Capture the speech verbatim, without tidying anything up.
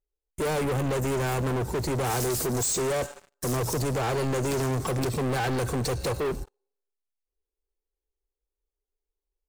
يا أيها الذين آمنوا كتب عليكم الصيام كما كتب على الذين من قبلكم لعلكم تتقون.